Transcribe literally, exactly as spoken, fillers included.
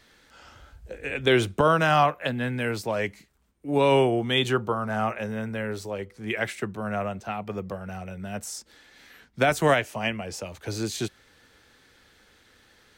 there's burnout, and then there's like, whoa, major burnout, and then there's like the extra burnout on top of the burnout, and that's that's where I find myself, because it's just